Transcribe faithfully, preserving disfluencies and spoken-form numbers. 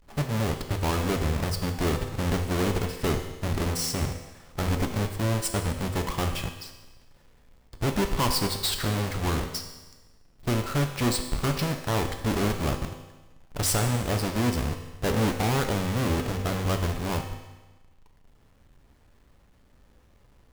What note of our living as we did in the void of faith and in sin, under the influence of an evil conscience? Note the apostle's strange words. He encourages purging out the old leaven, assigning as a reason that you are a new and unleavened lump.